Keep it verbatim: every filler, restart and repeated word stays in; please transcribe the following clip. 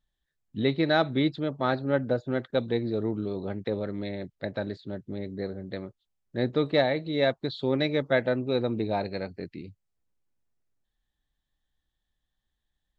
लेकिन आप बीच में पाँच मिनट दस मिनट का ब्रेक जरूर लो, घंटे भर में, पैंतालीस मिनट में, एक डेढ़ घंटे में। नहीं तो क्या है कि ये आपके सोने के पैटर्न को एकदम बिगाड़ के रख देती है।